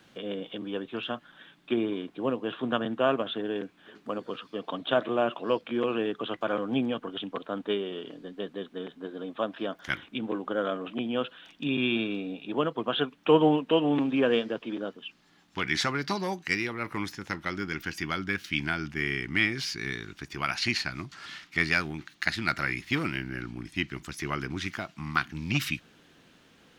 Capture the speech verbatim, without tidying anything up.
eh, en Villaviciosa, que, que bueno, que es fundamental, va a ser eh, bueno, pues con charlas, coloquios, eh, cosas para los niños, porque es importante desde, desde, desde la infancia claro. involucrar a los niños, y, y bueno, pues va a ser todo, todo un día de, de actividades. Bueno, y sobre todo, quería hablar con usted, alcalde, del festival de final de mes, eh, el Festival Asisa, ¿no? Que es ya un, casi una tradición en el municipio, un festival de música magnífico.